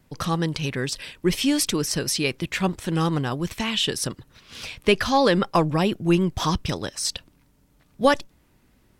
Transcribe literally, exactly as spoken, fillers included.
Commentators refuse to associate the Trump phenomena with fascism. They call him a right-wing populist. What